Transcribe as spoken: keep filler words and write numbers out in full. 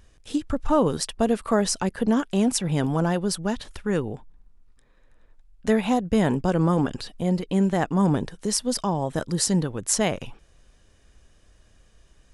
He proposed, but of course I could not answer him when I was wet through. There had been but a moment, and in that moment this was all that Lucinda would say.